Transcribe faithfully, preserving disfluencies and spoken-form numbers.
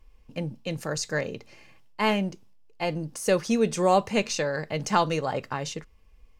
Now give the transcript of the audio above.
in, in first grade. And, and so he would draw a picture and tell me like, I should